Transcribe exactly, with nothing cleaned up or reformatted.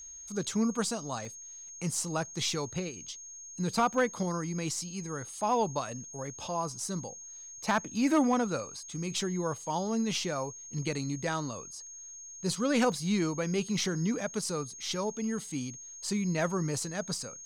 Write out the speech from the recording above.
for the two hundred percent Life and select the show page. In the top right corner, you may see either a follow button or a pause symbol. Tap either one of those to make sure you are following the show and getting new downloads. This really helps you by making sure new episodes show up in your feed so you never miss an episode.